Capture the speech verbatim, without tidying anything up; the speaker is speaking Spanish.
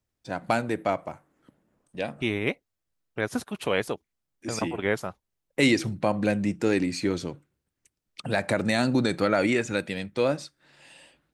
O sea, pan de papa, ¿ya? ¿Qué? Pero se escucho eso. Es una Sí. hamburguesa. Ey, es un pan blandito delicioso. La carne Angus de toda la vida se la tienen todas,